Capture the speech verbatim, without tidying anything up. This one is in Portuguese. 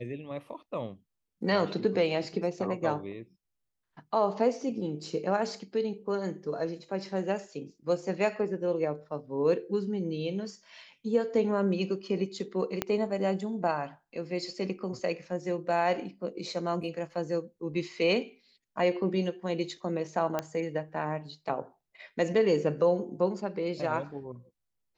Mas ele não é fortão. Eu Não, acho que tudo bem, acho que vai ser potencial, legal. talvez. Ó, faz o seguinte, eu acho que por enquanto a gente pode fazer assim. Você vê a coisa do aluguel, por favor, os meninos, e eu tenho um amigo que ele, tipo, ele tem na verdade um bar. Eu vejo se ele consegue fazer o bar e, co- e chamar alguém para fazer o, o buffet. Aí eu combino com ele de começar umas seis da tarde e tal. Mas beleza, bom, bom saber É, já. boa.